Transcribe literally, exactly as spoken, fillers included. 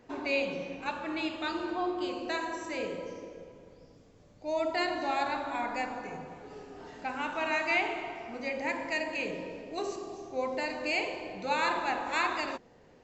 तेज अपने पंखों के तह से कोटर द्वारा आगत थे। कहाँ पर आ गए? मुझे ढक करके उस कोटर के द्वार पर आकर